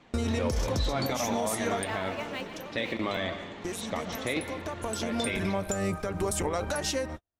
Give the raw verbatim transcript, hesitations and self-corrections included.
So I've got a log and I have taken my scotch tape, I taped